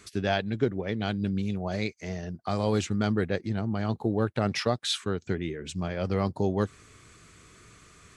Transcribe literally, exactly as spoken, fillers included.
to that in a good way, not in a mean way. And I'll always remember that, you know, my uncle worked on trucks for thirty years. My other uncle worked